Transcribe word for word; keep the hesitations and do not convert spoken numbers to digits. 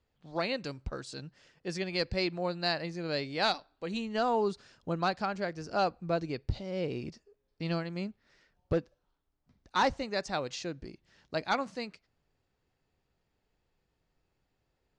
random person is going to get paid more than that. And he's going to be like, yo. But he knows when my contract is up, I'm about to get paid. You know what I mean? But I think that's how it should be. Like, I don't think